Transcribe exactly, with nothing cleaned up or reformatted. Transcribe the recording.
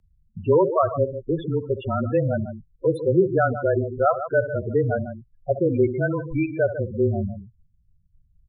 ਜੋ ਪਾਠਕ ਇਸ ਨੂੰ ਪਛਾਣਦੇ ਹਨ ਉਹ ਸਹੀ ਜਾਣਕਾਰੀ ਪ੍ਰਾਪਤ ਕਰ ਸਕਦੇ ਹਨ ਅਤੇ ਲੇਖਾਂ ਨੂੰ ਠੀਕ ਕਰ ਸਕਦੇ ਹਨ।